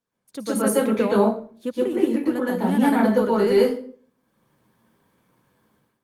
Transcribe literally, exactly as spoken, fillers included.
பஸ்ஸ விட்டுட்டோம். எப்படி இருட்டுக்குள்ள தனியா நடந்து போறது?